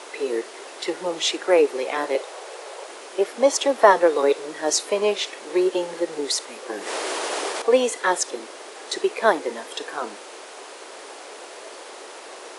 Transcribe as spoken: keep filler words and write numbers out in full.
appeared, to whom she gravely added, "If Mister van der Luyden has finished reading the newspaper, please ask him to be kind enough to come."